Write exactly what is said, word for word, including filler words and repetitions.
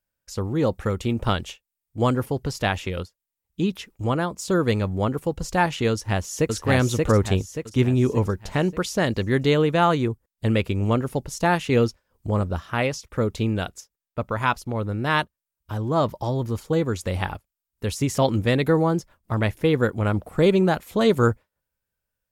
It's a real protein punch. Wonderful pistachios. Each one-ounce serving of Wonderful pistachios has six grams of protein, giving you over ten percent of your daily value and making Wonderful pistachios one of the highest protein nuts. But perhaps more than that, I love all of the flavors they have. Their sea salt and vinegar ones are my favorite when I'm craving that flavor